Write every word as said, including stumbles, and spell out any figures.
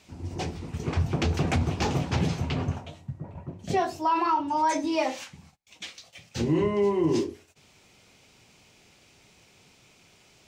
Все, сломал, молодец. Mm.